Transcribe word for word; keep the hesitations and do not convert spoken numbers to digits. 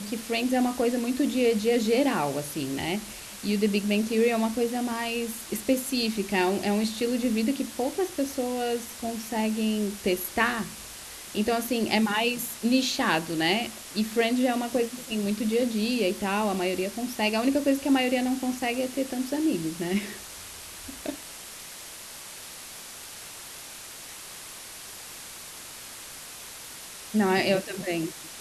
que Friends é uma coisa muito dia a dia geral, assim, né? E o The Big Bang Theory é uma coisa mais específica, é um, é um estilo de vida que poucas pessoas conseguem testar. Então, assim, é mais nichado, né? E Friends já é uma coisa, assim, muito dia a dia e tal, a maioria consegue. A única coisa que a maioria não consegue é ter tantos amigos, né? Não, eu também.